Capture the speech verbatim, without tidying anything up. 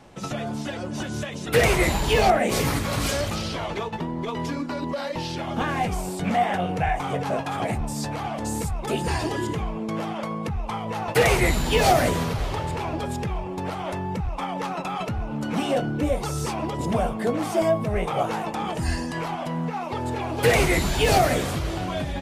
Bleeding fury! I smell the hypocrites. Stinky. Bleeding fury! The abyss welcomes everyone. Bleeding fury!